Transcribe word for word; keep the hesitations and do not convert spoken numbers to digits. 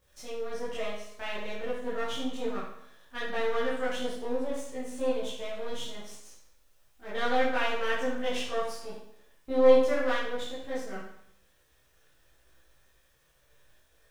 Singh was addressed by a member of the Russian Duma and by one of Russia's oldest and sanest revolutionists, another by Madame Breshkovsky, who later languished a prisoner.